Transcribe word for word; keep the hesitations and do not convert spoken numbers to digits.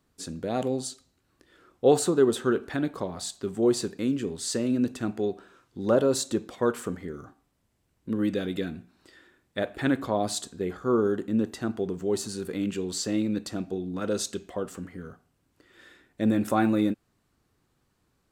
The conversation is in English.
and battles. Also there was heard at Pentecost the voice of angels saying in the temple, "Let us depart from here." Let me read that again. At Pentecost they heard in the temple the voices of angels saying in the temple, "Let us depart from here." And then finally in